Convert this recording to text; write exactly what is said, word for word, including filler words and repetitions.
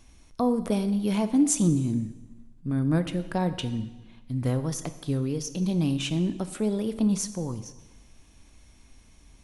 "Oh, then you haven't seen him," murmured her guardian, and there was a curious intonation of relief in his voice.